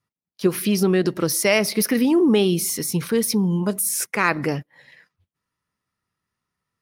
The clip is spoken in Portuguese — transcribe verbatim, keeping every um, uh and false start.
que eu fiz no meio do processo, que eu escrevi em um mês, assim, foi assim, uma descarga.